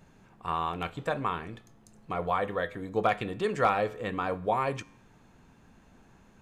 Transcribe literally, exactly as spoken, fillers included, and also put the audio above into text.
Uh, now keep that in mind. My Y directory, we go back into DIMM drive, and my Y